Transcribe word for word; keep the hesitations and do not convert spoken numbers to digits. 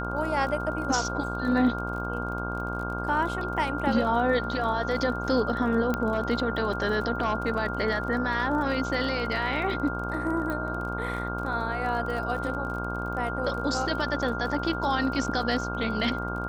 वो याद है कभी वापस? स्कूल में काश हम टाइम ट्रैवल यार याद है जब तू हम लोग बहुत ही छोटे होते थे तो टॉफी बांट ले जाते थे, मैम हम इसे ले जाए। हाँ याद है। और जब हम बैठे तो होते थे उससे पता चलता था कि कौन किसका बेस्ट फ्रेंड है।